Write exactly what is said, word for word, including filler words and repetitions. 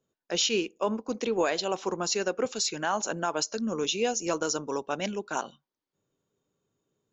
Així hom contribueix a la formació de professionals en noves tecnologies i al desenvolupament local.